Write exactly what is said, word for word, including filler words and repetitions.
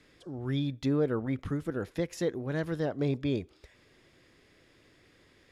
redo it or reproof it or fix it, whatever that may be.